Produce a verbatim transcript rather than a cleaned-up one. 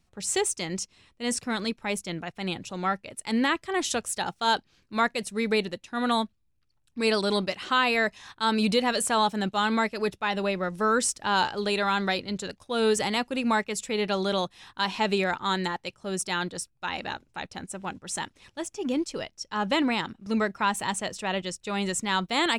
persistent than is currently priced in by financial markets. And that kind of shook stuff up. Markets re-rated the terminal rate a little bit higher. Um, you did have it sell off in the bond market, which, by the way, reversed uh, later on right into the close. And equity markets traded a little uh, heavier on that. They closed down just by about five-tenths of one percent. Let's dig into it. Uh, Ven Ram, Bloomberg Cross Asset Strategist, joins us now. Ven, I